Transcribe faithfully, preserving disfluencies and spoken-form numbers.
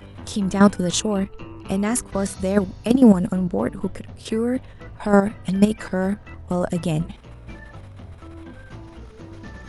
came down to the shore and asked was there anyone on board who could cure her and make her well again.